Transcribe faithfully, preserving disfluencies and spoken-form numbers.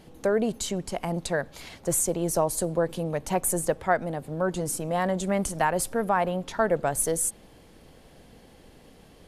thirty-two to enter. The city is also working with Texas Department of Emergency Management that is providing charter buses